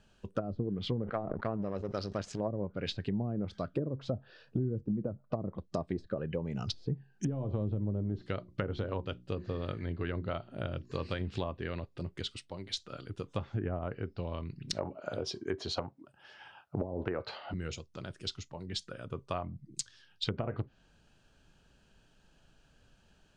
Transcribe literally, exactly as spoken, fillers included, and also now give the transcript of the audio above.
Tämä sun, sun kantava, tätä sä taisit silloin arvopaperistakin mainostaa. Kerroksä sä lyhyesti, mitä tarkoittaa fiskaalidominanssi? Joo, se on semmoinen niskaperseen ote, tuota, niin kuin, jonka ää, tuota, inflaatio on ottanut keskuspankista. Eli, tuota, ja tuo, itse asiassa valtiot myös ottaneet keskuspankista. Ja, tuota, se tarkoittaa